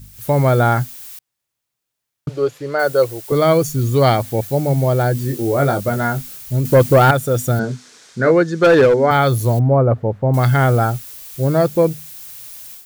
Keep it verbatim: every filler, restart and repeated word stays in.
Formula Dosima de Fukula Sizua for formology or Alabana, un toto assassin. No wajiba ya wa zomola for former hala, one out